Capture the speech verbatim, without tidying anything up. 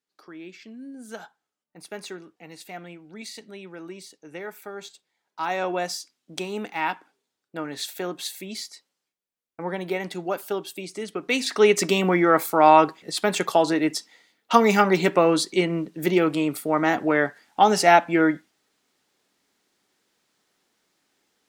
Creations. And Spencer and his family recently released their first iOS game app known as Philip's Feast. And we're going to get into what Philip's Feast is, but basically it's a game where you're a frog. As Spencer calls it, it's Hungry Hungry Hippos in video game format, where on this app you're